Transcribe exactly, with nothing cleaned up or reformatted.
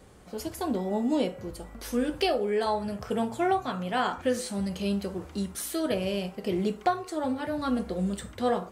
색상 너무 예쁘죠? 붉게 올라오는 그런 컬러감이라 그래서 저는 개인적으로 입술에 이렇게 립밤처럼 활용하면 너무 좋더라고요.